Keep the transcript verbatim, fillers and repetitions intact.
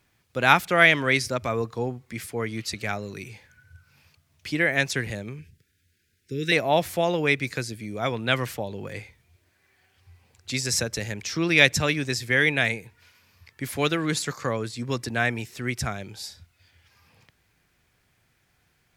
But after I am raised up, I will go before you to Galilee." Peter answered him, "Though they all fall away because of you, I will never fall away." Jesus said to him, "Truly I tell you, this very night, before the rooster crows, you will deny me three times."